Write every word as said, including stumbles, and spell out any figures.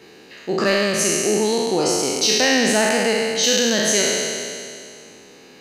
Українців у Голокості читаємо закиди щодо національної